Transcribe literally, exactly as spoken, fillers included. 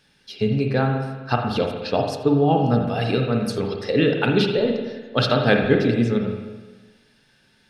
Hingegangen, habe mich auf Jobs beworben, dann war ich irgendwann in so 'nem Hotel angestellt und stand halt wirklich wie so 'n